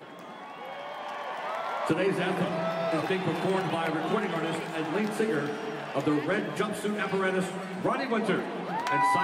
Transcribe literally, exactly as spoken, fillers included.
Today's anthem is being performed by recording artist and lead singer of the Red Jumpsuit Apparatus, Ronnie Winter, and